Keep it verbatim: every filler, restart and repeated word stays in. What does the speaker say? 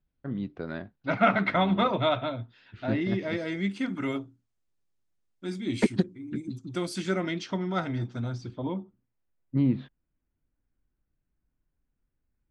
marmita, né? Calma lá. Aí, aí, aí me quebrou. Mas, bicho, e- então você geralmente come marmita, né? Você falou? Isso.